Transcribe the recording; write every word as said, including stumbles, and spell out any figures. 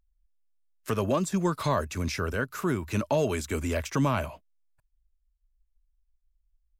For the ones who work hard to ensure their crew can always go the extra mile,